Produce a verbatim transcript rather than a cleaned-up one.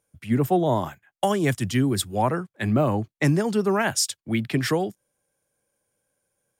beautiful lawn. All you have to do is water and mow, and they'll do the rest. Weed control,